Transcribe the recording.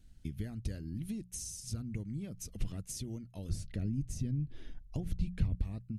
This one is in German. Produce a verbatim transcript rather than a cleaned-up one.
während der Lwitz-Sandomierz-Operation aus Galizien auf die Karpaten